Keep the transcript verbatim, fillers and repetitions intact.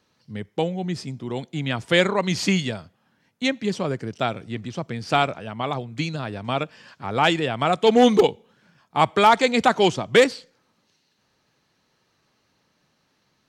me pongo mi cinturón y me aferro a mi silla y empiezo a decretar y empiezo a pensar, a llamar a las ondinas, a llamar al aire, a llamar a todo mundo. Aplaquen esta cosa, ¿ves?